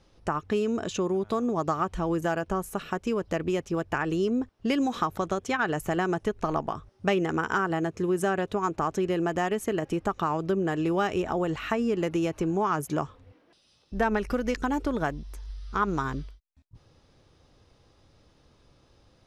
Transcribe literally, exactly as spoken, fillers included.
تعقيم شروط وضعتها وزارتا الصحة والتربية والتعليم للمحافظة على سلامة الطلبة، بينما أعلنت الوزارة عن تعطيل المدارس التي تقع ضمن اللواء أو الحي الذي يتم عزله. دام الكردي، قناة الغد، عمان.